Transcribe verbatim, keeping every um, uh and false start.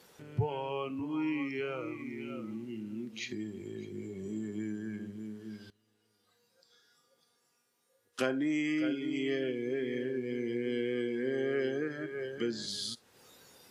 بانویم که غنی